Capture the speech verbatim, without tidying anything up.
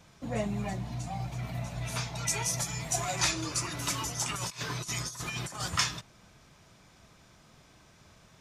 Ren, ren.